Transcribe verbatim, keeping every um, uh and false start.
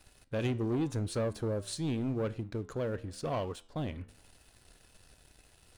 That he believed himself to have seen what he declared he saw was plain.